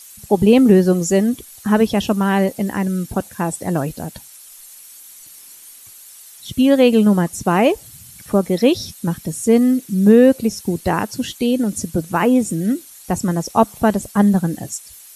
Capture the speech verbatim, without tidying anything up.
Problemlösung sind, habe ich ja schon mal in einem Podcast erläutert. Spielregel Nummer zwei. Vor Gericht macht es Sinn, möglichst gut dazustehen und zu beweisen, dass man das Opfer des anderen ist.